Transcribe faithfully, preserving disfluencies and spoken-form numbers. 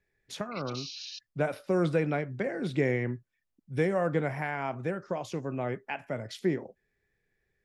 turn, that Thursday night Bears game, they are going to have their crossover night at FedEx Field.